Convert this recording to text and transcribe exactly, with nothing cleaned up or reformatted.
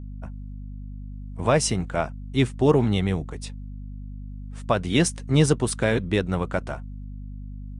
Васенька, и впору мне мяукать. В подъезд не запускают бедного кота.